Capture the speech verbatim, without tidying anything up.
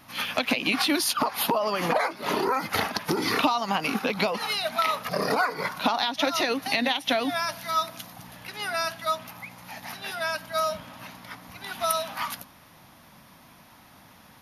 Okay, you two stop following me. Call him, honey. Go. Call Astro, too. And Astro. Come here, Astro. Come here, Astro. Come here, Astro. Give me a bone.